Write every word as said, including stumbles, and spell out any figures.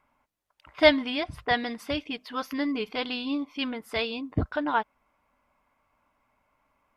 Tamedyazt tamensayt yettwassnen di talliyin timensayin teqqen ɣef